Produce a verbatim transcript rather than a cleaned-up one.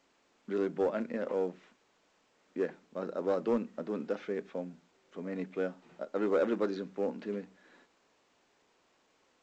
really bought into it. Of yeah, I, well, I don't I don't differentiate from from any player. Everybody everybody's important to me.